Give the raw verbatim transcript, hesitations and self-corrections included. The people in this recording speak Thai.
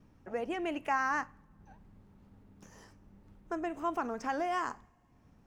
เวที่อเมริกามันเป็นความฝันของฉันเลยอะ